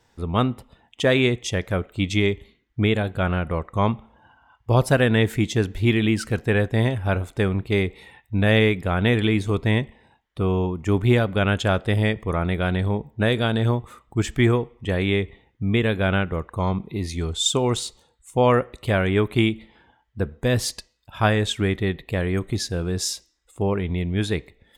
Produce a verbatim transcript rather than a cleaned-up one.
Month चाहिए checkout कीजिए मेरा गाना डॉट कॉम। बहुत सारे नए फीचर्स भी रिलीज़ करते रहते हैं, हर हफ्ते उनके नए गाने रिलीज़ होते हैं। तो जो भी आप गाना चाहते हैं, पुराने गाने हो, नए गाने हो, कुछ भी हो, जाइए मेरा गाना dot com is your source for karaoke, the best highest rated karaoke service for Indian music.